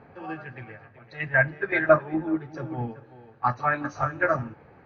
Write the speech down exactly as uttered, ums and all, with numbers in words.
ചോദിച്ചിട്ടില്ല. പക്ഷേ രണ്ടുപേരുടെ റൂഹ് പിടിച്ചപ്പോ അസ്രായേലിന് സങ്കടം